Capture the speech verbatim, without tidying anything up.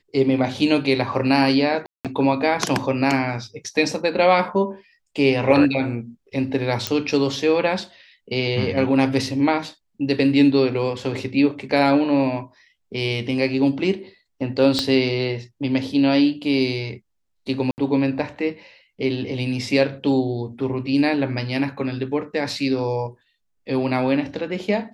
Eh, me imagino que las jornadas allá, como acá, son jornadas extensas de trabajo que Correcto. rondan entre las ocho o doce horas, eh, Ujú. algunas veces más, dependiendo de los objetivos que cada uno eh, tenga que cumplir. Entonces, me imagino ahí que, que como tú comentaste, el, el iniciar tu, tu rutina en las mañanas con el deporte ha sido eh, una buena estrategia.